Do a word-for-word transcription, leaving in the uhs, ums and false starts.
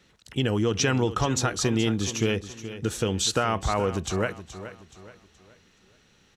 you know, your general your contacts general in the industry, in the, industry, the film star power, the direct.